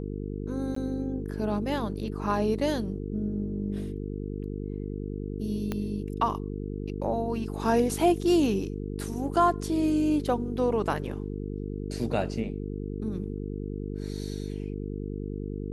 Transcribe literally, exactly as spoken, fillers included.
음 그러면 이 과일은 음 이 아 이 어 이 과일 색이 두 가지 정도로 나뉘어. 두 가지. 음.